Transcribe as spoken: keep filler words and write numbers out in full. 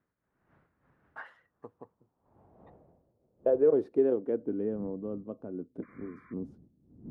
لا دي مشكلة بجد اللي هي موضوع البقرة اللي بتاكل في نص